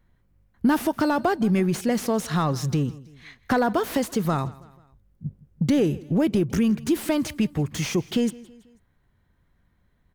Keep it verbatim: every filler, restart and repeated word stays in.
Na for Calabar the Mary Slessor's House Day. Calabar Festival Day where they bring different people to showcase